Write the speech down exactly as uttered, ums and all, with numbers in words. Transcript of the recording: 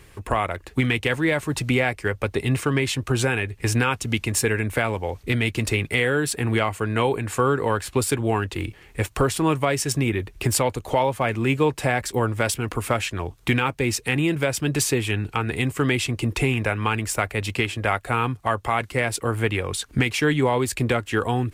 product. We make every effort to be accurate, but the information presented is not to be considered infallible. It may contain errors, and we offer no inferred or explicit warranty. If personal advice is needed, consult a qualified legal, tax, or investment professional. Do not base any investment decision on the information contained on mining stock education dot com, our podcasts, or videos. Make sure you always conduct your own